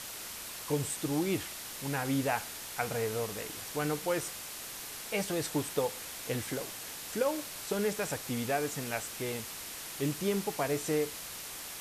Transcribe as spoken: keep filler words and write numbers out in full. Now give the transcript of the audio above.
construir una vida alrededor de ellas. Bueno, pues eso es justo el flow. Flow son estas actividades en las que el tiempo parece